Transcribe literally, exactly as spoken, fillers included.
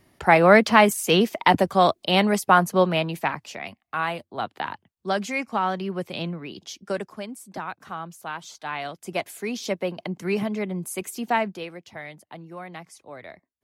Prioritize safe, ethical, and responsible manufacturing. I love that. Luxury quality within reach. Go to quince.com slash style to get free shipping and three sixty-five day returns on your next order.